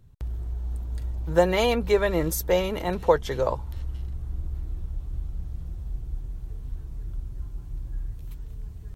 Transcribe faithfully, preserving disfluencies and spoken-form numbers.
The name given in Spain and Portugal.